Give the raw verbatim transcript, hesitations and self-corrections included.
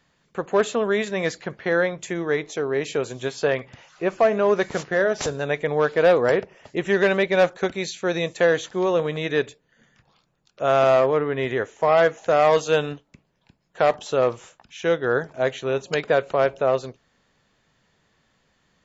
Proportional reasoning is comparing two rates or ratios and just saying, if I know the comparison, then I can work it out, right? If you're going to make enough cookies for the entire school and we needed, uh, what do we need here? five thousand cups of sugar. Actually, let's make that five thousand.